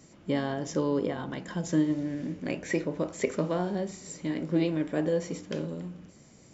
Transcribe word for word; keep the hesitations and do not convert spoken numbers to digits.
ya so ya my cousin like six of us six of us ya including my brother sister